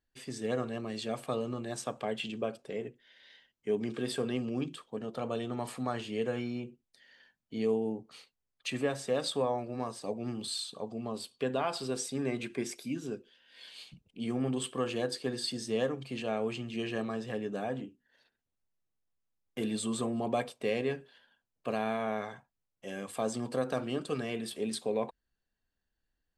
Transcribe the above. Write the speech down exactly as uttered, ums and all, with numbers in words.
fizeram, né? Mas já falando nessa parte de bactéria, eu me impressionei muito quando eu trabalhei numa fumageira e, e eu tive acesso a algumas, alguns, algumas pedaços assim, né, de pesquisa. E um dos projetos que eles fizeram, que já hoje em dia já é mais realidade, eles usam uma bactéria para fazem o tratamento, né? Eles, eles colocam